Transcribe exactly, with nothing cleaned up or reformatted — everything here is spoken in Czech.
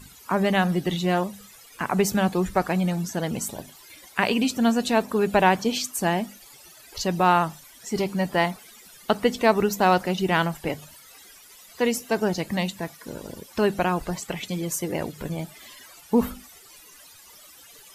aby nám vydržel a aby jsme na to už pak ani nemuseli myslet. A i když to na začátku vypadá těžce, třeba si řeknete, od teďka budu vstávat každý ráno v pět. Když si to takhle řekneš, tak to vypadá úplně strašně děsivě, úplně uf.